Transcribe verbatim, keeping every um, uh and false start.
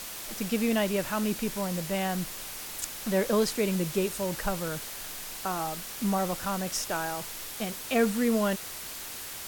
to give you an idea of how many people are in the band, they're illustrating the gatefold cover, uh, Marvel Comics style, and everyone